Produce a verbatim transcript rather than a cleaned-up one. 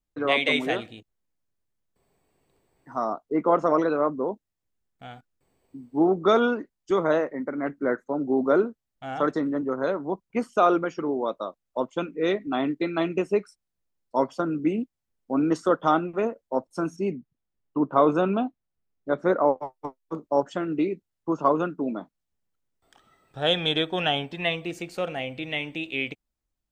ढाई ढाई साल की। हाँ, एक और सवाल का जवाब दो। हाँ। गूगल जो है इंटरनेट प्लेटफॉर्म, गूगल हाँ। सर्च इंजन जो है वो किस साल में शुरू हुआ था? Option A nineteen ninety six, option B उन्नीस सौ अट्ठानवे, ऑप्शन सी दो हज़ार में, या फिर ऑप्शन डी दो हज़ार दो में। भाई मेरे को नाइनटीन नाइंटी सिक्स और नाइनटीन नाइंटी एट